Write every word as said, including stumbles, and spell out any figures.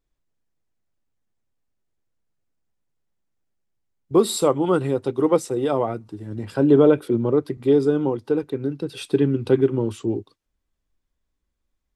بص، عموما هي تجربة سيئة وعدت. يعني خلي بالك في المرات الجاية زي ما قلت لك ان انت تشتري من تاجر موثوق.